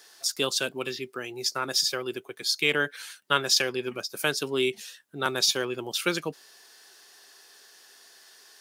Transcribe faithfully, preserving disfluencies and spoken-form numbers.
skill set? What does he bring? He's not necessarily the quickest skater, not necessarily the best defensively, not necessarily the most physical.